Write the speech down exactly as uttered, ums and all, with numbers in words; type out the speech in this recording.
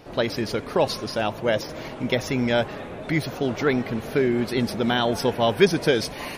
places across the southwest and getting uh, beautiful drink and food into the mouths of our visitors.